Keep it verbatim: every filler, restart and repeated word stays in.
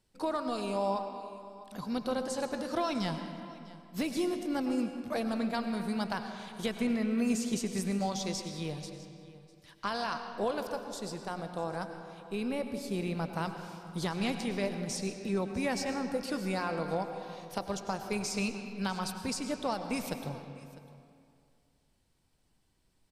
Κορονοϊό έχουμε τώρα τέσσερα πέντε χρόνια. Δεν γίνεται να μην, να μην κάνουμε βήματα για την ενίσχυση της δημόσιας υγείας. Αλλά όλα αυτά που συζητάμε τώρα είναι επιχειρήματα για μια κυβέρνηση η οποία σε έναν τέτοιο διάλογο θα προσπαθήσει να μας πείσει για το αντίθετο.